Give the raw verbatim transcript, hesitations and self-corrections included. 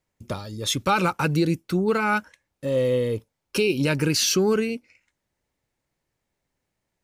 Italia. Si parla addirittura eh, che gli aggressori